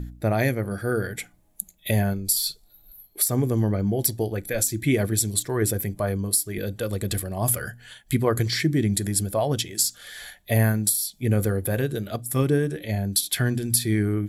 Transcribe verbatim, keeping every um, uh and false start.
that I have ever heard. And some of them are by multiple, like the S C P, every single story is, I think, by mostly a, like a different author. People are contributing to these mythologies, and, you know, they're vetted and upvoted and turned into